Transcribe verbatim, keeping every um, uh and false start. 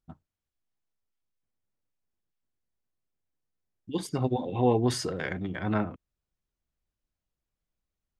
بص، هو هو بص يعني انا